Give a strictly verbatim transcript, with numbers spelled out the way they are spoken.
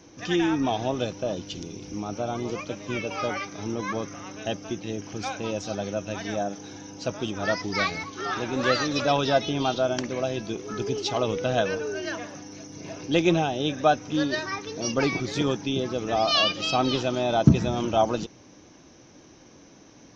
की माहौल रहता है एक्चुअली। माता रानी जब तक थी तब तक हम लोग बहुत हैप्पी थे, खुश थे, ऐसा लग रहा था कि यार सब कुछ भरा पूरा है। लेकिन जैसे ही विदा हो जाती है माता रानी तो बड़ा ही दुखित क्षण होता है वो। लेकिन हाँ, एक बात की बड़ी खुशी होती है जब शाम के समय, रात के समय हम रावण